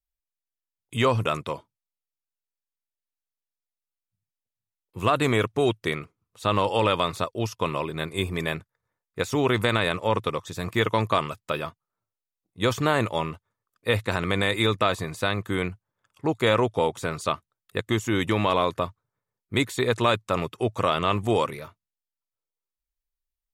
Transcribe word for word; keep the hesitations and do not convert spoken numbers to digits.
Johdanto. Vladimir Putin sanoo olevansa uskonnollinen ihminen ja suuri Venäjän ortodoksisen kirkon kannattaja. Jos näin on, ehkä hän menee iltaisin sänkyyn, lukee rukouksensa ja kysyy Jumalalta, miksi et laittanut Ukrainaan vuoria.